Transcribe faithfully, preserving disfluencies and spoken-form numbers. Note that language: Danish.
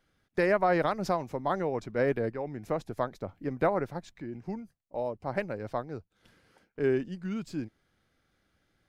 Da jeg var i Randers Havn for mange år tilbage, da jeg gjorde mine første fangster, jamen der var det faktisk en hund og et par hanner, jeg fangede øh, i gydetiden.